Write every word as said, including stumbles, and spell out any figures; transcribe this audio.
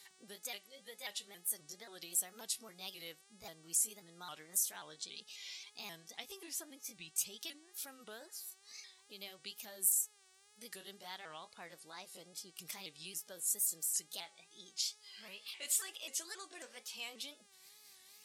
The, de- the detriments and debilities are much more negative than we see them in modern astrology. And I think there's something to be taken from both, you know, because the good and bad are all part of life, and you can kind of use both systems to get at each. Right. It's like, it's a little bit of a tangent,